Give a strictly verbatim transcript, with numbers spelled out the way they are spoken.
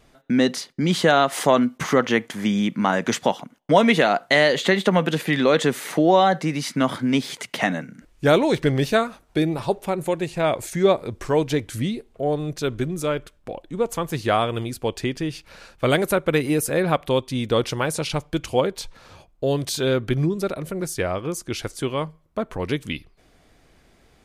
mit Micha von Project V mal gesprochen. Moin Micha, äh, stell dich doch mal bitte für die Leute vor, die dich noch nicht kennen. Ja, hallo, ich bin Micha, bin Hauptverantwortlicher für Project V und äh, bin seit boah, über zwanzig Jahren im E-Sport tätig. War lange Zeit bei der E S L, habe dort die Deutsche Meisterschaft betreut und äh, bin nun seit Anfang des Jahres Geschäftsführer bei Project V.